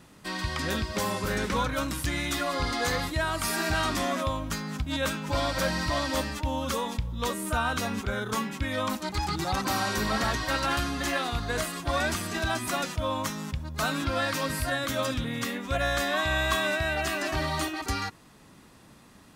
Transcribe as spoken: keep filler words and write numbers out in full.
El pobre gorrioncillo de ella se enamoró, y el pobre como pudo los alambres rompió. La malvada calandria después que la sacó, tan luego se vio libre.